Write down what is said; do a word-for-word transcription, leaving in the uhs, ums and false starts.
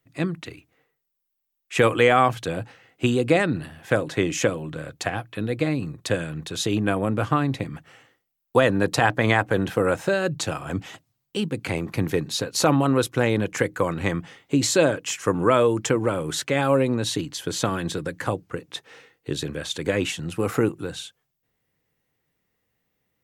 empty. Shortly after, he again felt his shoulder tapped and again turned to see no one behind him. When the tapping happened for a third time, he became convinced that someone was playing a trick on him. He searched from row to row, scouring the seats for signs of the culprit. His investigations were fruitless.